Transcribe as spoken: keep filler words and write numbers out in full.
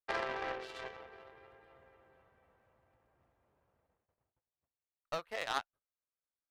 Okay, I,